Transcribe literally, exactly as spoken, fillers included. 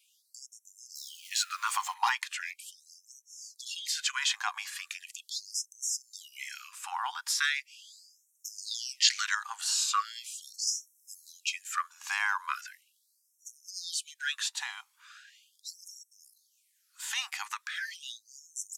isn't enough of a mic trick. The whole situation got me thinking of the possible scenario for, let's say, each litter of sunflowers from their mother. This brings to think of the parallel